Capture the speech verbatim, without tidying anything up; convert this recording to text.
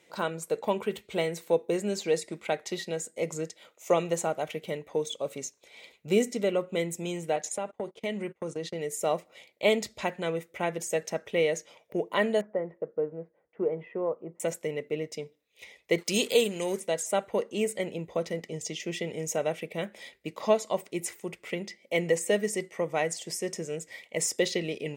comes the concrete plans for business rescue practitioners' exit from the South African Post Office. These developments means that SAPO can reposition itself and partner with private sector players who understand the business to ensure its sustainability. The D A notes that SAPO is an important institution in South Africa because of its footprint and the service it provides to citizens, especially in